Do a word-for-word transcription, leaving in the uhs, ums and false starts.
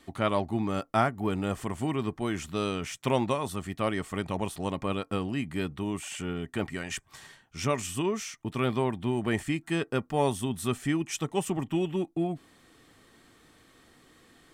Colocar alguma água na fervura depois da estrondosa vitória frente ao Barcelona para a Liga dos Campeões. Jorge Jesus, o treinador do Benfica, após o desafio, destacou sobretudo o